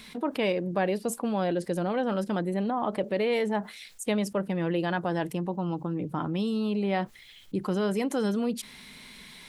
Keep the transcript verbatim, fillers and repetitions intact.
Porque varios, pues, como de los que son hombres, son los que más dicen, no, qué pereza, es que a mí es porque me obligan a pasar tiempo como con mi familia y cosas así, entonces es muy ch-